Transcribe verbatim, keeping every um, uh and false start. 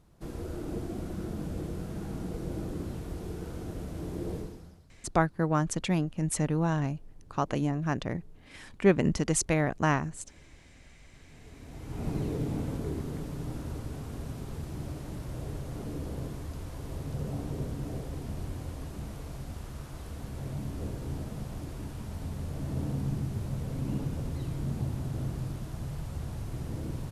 Barker wants a drink, and so do I, called the young hunter, driven to despair at last.